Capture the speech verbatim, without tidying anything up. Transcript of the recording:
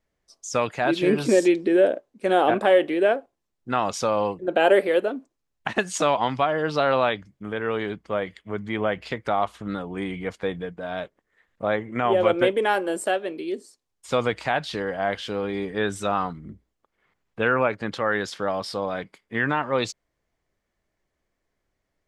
So You can, can I catchers, do that? Can an uh, umpire do that? no, so Can the batter hear them? and so umpires are like literally like would be like kicked off from the league if they did that. Like no, Yeah, but but the maybe not in the seventies. so the catcher actually is um they're like notorious for also like you're not really